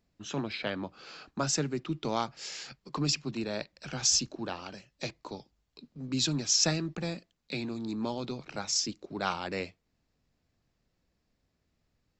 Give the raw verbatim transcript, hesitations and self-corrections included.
non sono scemo, ma serve tutto a, come si può dire, rassicurare. Ecco, bisogna sempre e in ogni modo rassicurare.